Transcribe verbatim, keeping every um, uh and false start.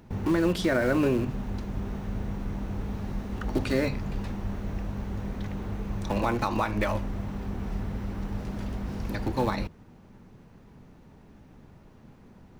ไม่ต้องเคลียร์อะไรแล้วมึงโอเคของวันสามวันเดี๋ยวเดี๋ยวกูก็ไหว